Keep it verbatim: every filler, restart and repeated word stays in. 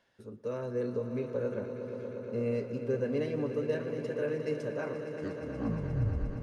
Son todas del dos mil para atrás. Eh, y, pero también hay un montón de armas hechas a través de chatarra.